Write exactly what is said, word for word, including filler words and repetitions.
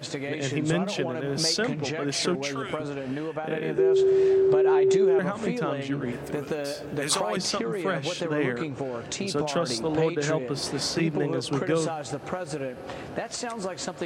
And he mentioned it. It is simple, but it's so true. The president knew about any of this, but I do have a feeling that the, the criteria of what they were looking for, Tea Party, so trust the Lord to help us this evening as we go. Criticize the president. That sounds like something